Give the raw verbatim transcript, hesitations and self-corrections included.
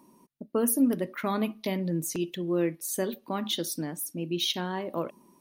A person with a chronic tendency towards self-consciousness may be shy or